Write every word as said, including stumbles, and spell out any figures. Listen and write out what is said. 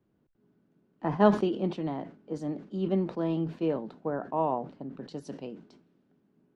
A healthy internet is an even playing field where all can participate.